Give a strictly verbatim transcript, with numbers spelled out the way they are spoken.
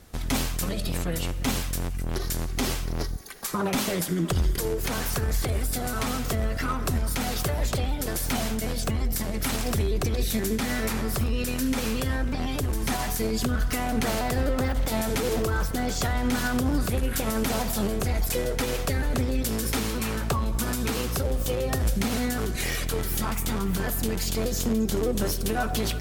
Richtig frisch. Von der Basement. Du fragst, was ist er und er kann es nicht verstehen. Das find ich witzig, so wie dich im Böse. Wie dem D R B. Du sagst, ich mach kein Battle Rap, denn du machst nicht einmal Musik. Ein Satz und selbstgewegter Beat ist dir Open Beat zu viel. Du sagst dann was mit Stichen, du bist wirklich